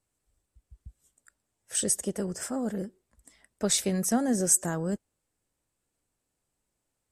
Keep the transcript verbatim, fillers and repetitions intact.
"Wszystkie te utwory poświęcone zostały